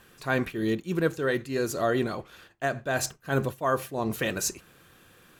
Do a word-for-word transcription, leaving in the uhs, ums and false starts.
time period, even if their ideas are, you know, at best kind of a far-flung fantasy.